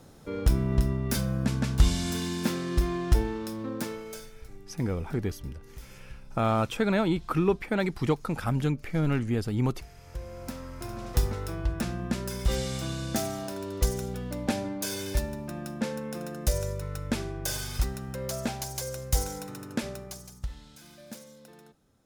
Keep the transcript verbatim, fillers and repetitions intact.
생각을 하게 됐습니다. 아, 최근에요, 이 글로 표현하기 부족한 감정 표현을 위해서 이모티